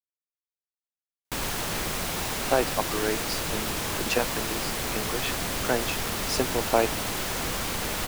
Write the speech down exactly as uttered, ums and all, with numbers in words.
Site operates in the Japanese, English, French Simplified